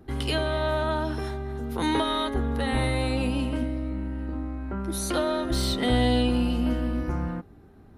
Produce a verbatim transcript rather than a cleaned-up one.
Cure from all the pain. I'm so ashamed.